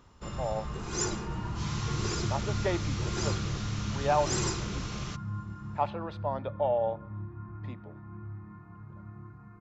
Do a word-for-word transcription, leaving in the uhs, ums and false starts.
Paul. Not just gay people. This is a reality. How should I respond to all people?